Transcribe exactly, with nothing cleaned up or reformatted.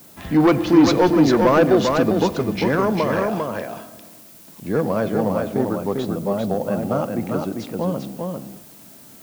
You would please open your Bibles to the book of Jeremiah. Jeremiah is one of my favorite books in the Bible, and not because it's fun.